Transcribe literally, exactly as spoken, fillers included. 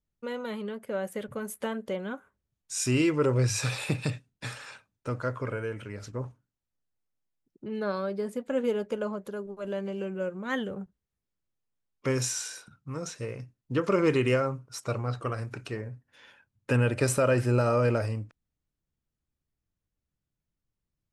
Me imagino que va a ser constante, ¿no? Sí, pero pues toca correr el riesgo. No, yo sí prefiero que los otros huelan el olor malo. Pues, no sé. Yo preferiría estar más con la gente que tener que estar aislado de la gente.